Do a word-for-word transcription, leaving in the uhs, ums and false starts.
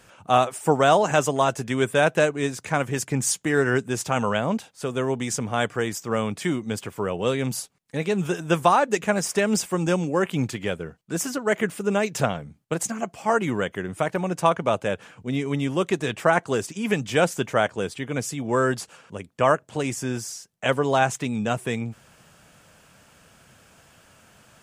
Uh, Pharrell has a lot to do with that. That is kind of his conspirator this time around. So there will be some high praise thrown to Mister Pharrell Williams. And again, the, the vibe that kind of stems from them working together. This is a record for the nighttime, but it's not a party record. In fact, I'm going to talk about that. When you when you look at the track list, even just the track list, you're going to see words like dark places, everlasting nothing.